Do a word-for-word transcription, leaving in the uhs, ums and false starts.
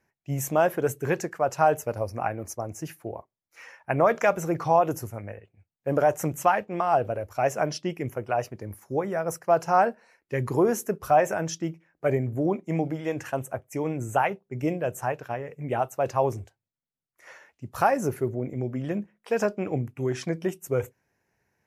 diesmal für das dritte Quartal zweitausendeinundzwanzig vor. Erneut gab es Rekorde zu vermelden, denn bereits zum zweiten Mal war der Preisanstieg im Vergleich mit dem Vorjahresquartal der größte Preisanstieg bei den Wohnimmobilientransaktionen seit Beginn der Zeitreihe im Jahr zweitausend. Die Preise für Wohnimmobilien kletterten um durchschnittlich zwölf